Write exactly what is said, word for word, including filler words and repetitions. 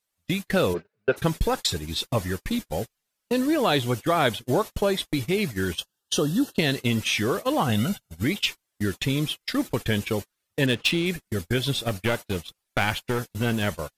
decode the complexities of your people, and realize what drives workplace behaviors so you can ensure alignment, reach your team's true potential, and achieve your business objectives faster than ever.